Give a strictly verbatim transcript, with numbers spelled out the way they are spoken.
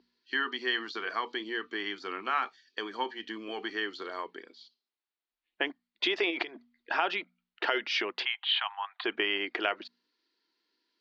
Here are behaviors that are helping, here are behaviors that are not, and we hope you do more behaviors that are helping us. And do you think you can, how do you coach or teach someone to be collaborative?